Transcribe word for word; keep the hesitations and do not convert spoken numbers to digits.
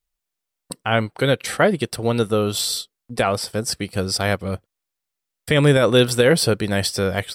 I'm going to try to get to one of those Dallas events because I have a family that lives there, so it'd be nice to actually